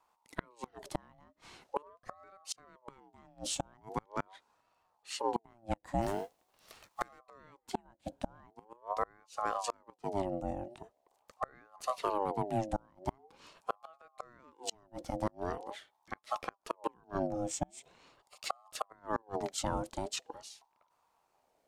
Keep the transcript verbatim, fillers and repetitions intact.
Allah Teala benim kullarım şahane şu an ederler. Şimdi ben yakın. Bana dua ettiği vakit dua edenin duasına icabet ederim buyurdu. İki kelimede bir dua eden ve bir de dua icabet eden vardır. Hakikatte bilinen bu husus iki itibar olmadıkça ortaya çıkmaz.